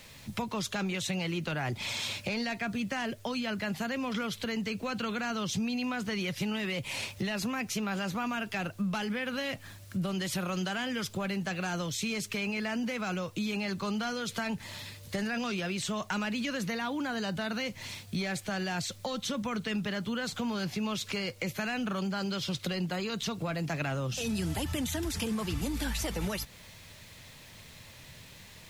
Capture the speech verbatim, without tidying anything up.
Pocos cambios en el litoral. En la capital hoy alcanzaremos los treinta y cuatro grados, mínimas de diecinueve. Las máximas las va a marcar Valverde, donde se rondarán los cuarenta grados. Y es que en el Andévalo y en el Condado están tendrán hoy aviso amarillo desde la una de la tarde y hasta las ocho por temperaturas, como decimos, que estarán rondando esos treinta y ocho, cuarenta grados. En Hyundai pensamos que el movimiento se demuestra.